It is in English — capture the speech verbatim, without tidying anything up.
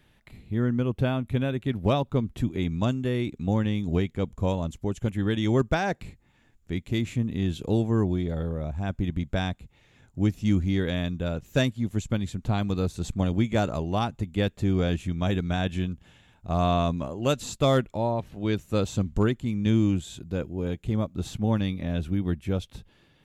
Here in Middletown, Connecticut, welcome to a Monday morning wake-up call on Sports Country Radio. We're back. Vacation is over. We are uh, happy to be back with you here, and uh, thank you for spending some time with us this morning. We got a lot to get to, as you might imagine. Um, let's start off with uh, some breaking news that uh, came up this morning as we were just